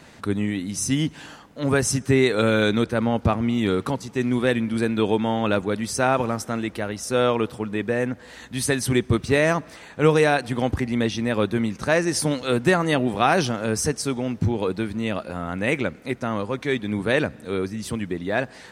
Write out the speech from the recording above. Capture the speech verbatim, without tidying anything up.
connus ici. On va citer euh, notamment parmi euh, quantité de nouvelles, une douzaine de romans, La Voix du Sabre, L'Instinct de l'écarisseur, Le Trôle d'ébène, Du sel sous les paupières, lauréat du Grand Prix de l'Imaginaire deux mille treize, et son euh, dernier ouvrage, euh, sept secondes pour devenir un aigle, est un recueil de nouvelles euh, aux éditions du Bélial,